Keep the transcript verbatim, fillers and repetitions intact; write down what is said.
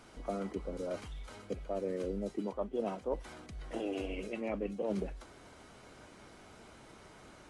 avanti per, per fare un ottimo campionato e, e ne ha ben donde.